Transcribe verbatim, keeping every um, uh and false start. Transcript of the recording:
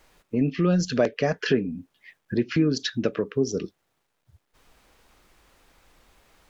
influenced by Catherine, refused the proposal.